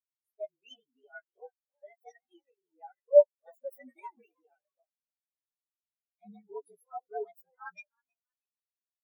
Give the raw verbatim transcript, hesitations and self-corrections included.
Instead of reading the article, but instead of me reading the article, let's listen to them read the article. And then we'll just upload it some comments.